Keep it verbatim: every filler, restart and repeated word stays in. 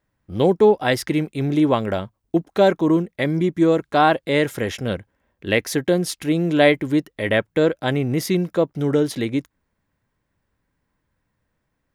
Noto ice cream इमली वांगडा, उपकार करून Ambi Pur car air freshener, लॅक्सटन string light with adapter आनी निसिन कप नूडल्स लेगीत काड.